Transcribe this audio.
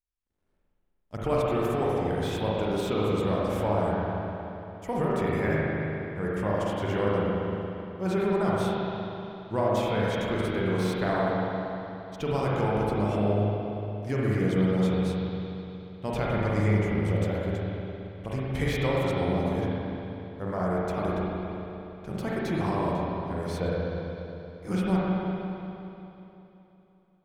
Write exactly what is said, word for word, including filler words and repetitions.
A cluster of fourth years slumped in the sofas around the fire. It's rather empty in here, Harry crossed to join them. Where's everyone else? Ron's face twisted into a scowl. Still by the goblet in the hall. The younger years are in lessons. Not happy by the age rules, I take it. Bloody pissed off is more like it. Hermione tutted. Don't take it too hard, Harry said. It was my...